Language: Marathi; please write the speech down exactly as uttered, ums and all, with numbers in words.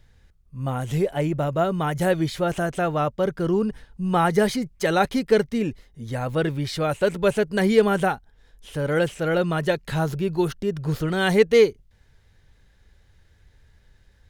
माझे आई बाबा माझ्या विश्वासाचा वापर करून माझ्याशी चलाखी करतील यावर विश्वासच बसत नाहीये माझा. सरळ सरळ माझ्या खाजगी गोष्टीत घुसणं आहे ते.